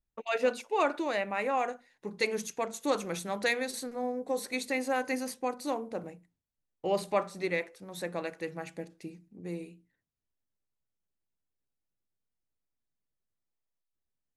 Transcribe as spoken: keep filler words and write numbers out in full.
Hoje é desporto, é maior, porque tem os desportos todos, mas se não, tem, se não conseguiste, tens a, tens a Sport Zone também. Ou a Sports Direct, não sei qual é que tens mais perto de ti. Vê aí.